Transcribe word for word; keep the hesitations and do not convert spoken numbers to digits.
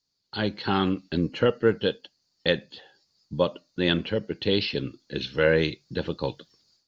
I can interpret it, it, but the interpretation is very difficult.